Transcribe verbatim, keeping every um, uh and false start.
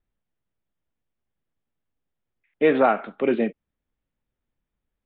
Exato. Por exemplo,